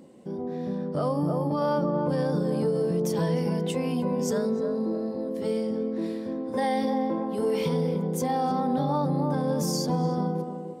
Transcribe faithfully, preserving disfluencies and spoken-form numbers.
Oh, what will your tired dreams unveil? Let your head down on the soft